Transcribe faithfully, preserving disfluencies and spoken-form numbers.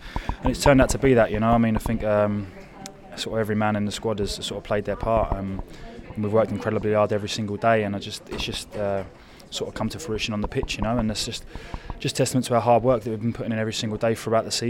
And it's turned out to be that, you know. I mean, I think um, sort of every man in the squad has sort of played their part. Um, and we've worked incredibly hard every single day, and I just it's just uh, sort of come to fruition on the pitch, you know. And it's just just testament to our hard work that we've been putting in every single day throughout the season.